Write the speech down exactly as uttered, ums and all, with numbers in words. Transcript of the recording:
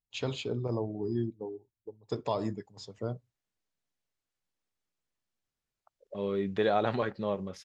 تشالش الا لو ايه، لو لما تقطع ايدك مثلا، فاهم؟ او يدري على ميه نار مثلا.